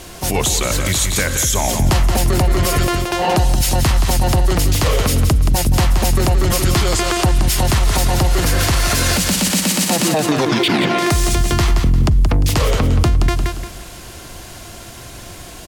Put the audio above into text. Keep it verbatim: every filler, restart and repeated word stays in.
Força Sterson.